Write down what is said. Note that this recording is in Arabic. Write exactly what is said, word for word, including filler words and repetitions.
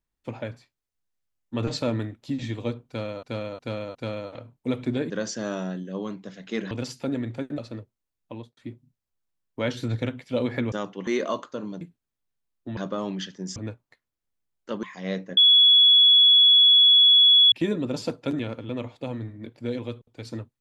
طول حياتي. مدرسة من كيجي لغاية تا تا تا تا أولى ابتدائي. مدرسة اللي هو انت فاكرها؟ مدرسة تانية من تانية سنة خلصت فيها، وعشت ذكريات كتير قوي حلوة ده طول ايه اكتر ما وما بقى ومش هتنسى هناك. طب حياتك. أكيد المدرسة التانية اللي أنا رحتها من ابتدائي لغاية ثانوي.